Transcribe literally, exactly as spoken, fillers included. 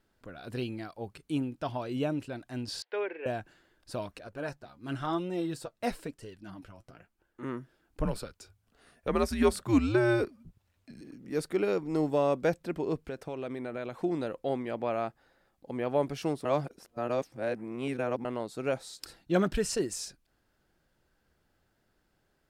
på det där, att ringa och inte ha egentligen en större sak att berätta. Men han är ju så effektiv när han pratar. Mm. På något sätt. Ja, men alltså jag skulle jag skulle nog vara bättre på att upprätthålla mina relationer om jag bara om jag var en person som gillar någons röst. Ja, men precis.